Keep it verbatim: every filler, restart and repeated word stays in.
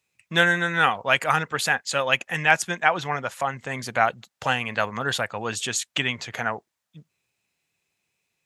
No, no, no, no, like one hundred percent. So like, and that's been, that was one of the fun things about playing in Double Motorcycle was just getting to kind of